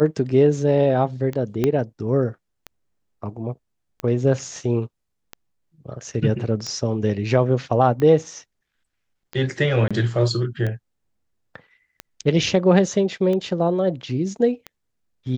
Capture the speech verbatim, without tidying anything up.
português é a verdadeira dor, alguma coisa assim. Qual seria a tradução dele? Já ouviu falar desse? Ele tem onde? Ele fala sobre o quê? Ele chegou recentemente lá na Disney